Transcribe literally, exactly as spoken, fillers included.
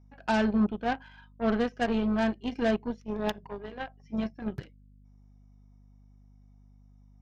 ahalduntuta ordezkariengan isla ikusi beharko dela sinesten dute.